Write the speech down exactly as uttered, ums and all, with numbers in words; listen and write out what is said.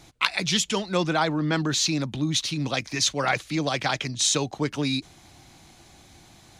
I, I just don't know that I remember seeing a Blues team like this where I feel like I can so quickly